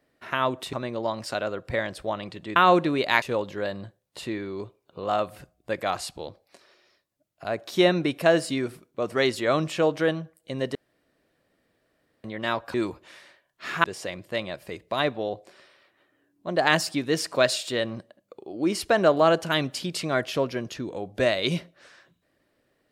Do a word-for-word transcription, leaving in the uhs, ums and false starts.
how to coming alongside other parents wanting to do. How do we ask children to love the gospel? Uh, Kim, because you've both raised your own children in the and you're now to have the same thing at Faith Bible, I wanted to ask you this question. We spend a lot of time teaching our children to obey.